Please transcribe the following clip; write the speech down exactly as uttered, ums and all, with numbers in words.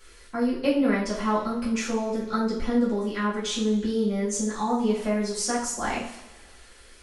Are you ignorant of how uncontrolled and undependable the average human being is in all the affairs of sex life?